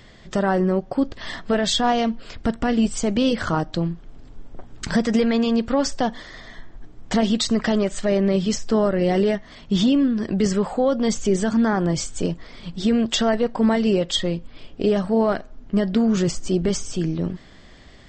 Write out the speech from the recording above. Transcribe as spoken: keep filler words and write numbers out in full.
Літаральна ў кут вырашае падпаліць сябе і хату. Гэта для мяне не проста трагічны канец ваеннай гісторыі, але гімн безвыходнасці і загнанасці, гімн чалавеку малечы і яго нядужасці і бяссіллю.